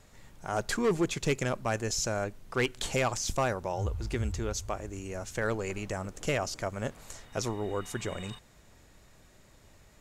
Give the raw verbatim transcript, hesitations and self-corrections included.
uh, two of which are taken out by this uh, great Chaos Fireball that was given to us by the uh, Fair Lady down at the Chaos Covenant as a reward for joining.